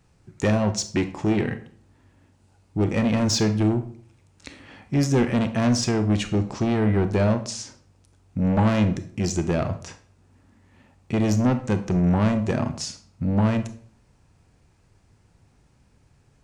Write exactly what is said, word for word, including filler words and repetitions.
Doubts be cleared. Will any answer do? Is there any answer which will clear your doubts? Mind is the doubt. It is not that the mind doubts. Mind